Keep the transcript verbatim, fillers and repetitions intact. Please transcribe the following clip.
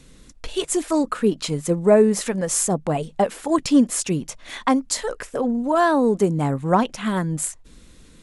Pitiful creatures arose from the subway at fourteenth street and took the world in their right hands.